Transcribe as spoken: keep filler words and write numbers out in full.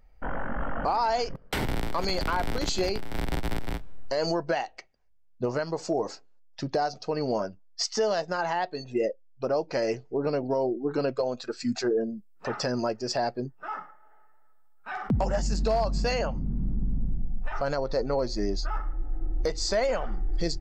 Alright. I mean, I appreciate. And we're back. November fourth, two thousand twenty-one. Still has not happened yet. But okay. We're gonna roll we're gonna go into the future and pretend like this happened. Oh, that's his dog, Sam. Find out what that noise is. It's Sam. His